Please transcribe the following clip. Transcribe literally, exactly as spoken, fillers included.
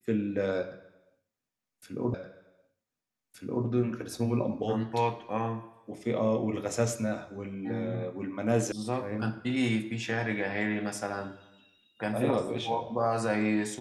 في ال في الأردن في الأردن كان اسمهم الأنباط. الأنباط آه. وفي آه والغساسنة وال إمم. والمنازل بالضبط، فاهم؟ وكان في في شعر جاهلي مثلًا، كان في أيوه يا أصوات باشا. بقى زي